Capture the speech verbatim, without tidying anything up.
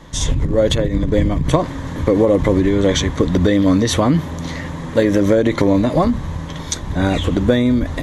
rotating the beam up top, but what I'd probably do is actually put the beam on this one, leave the vertical on that one, uh, put the beam